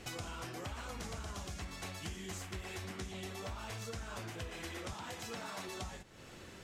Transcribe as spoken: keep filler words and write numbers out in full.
Round, round, round, you spin me right round, baby, right round.